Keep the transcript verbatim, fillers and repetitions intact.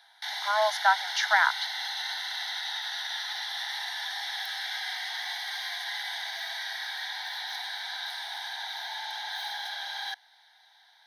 Pearl's got him trapped.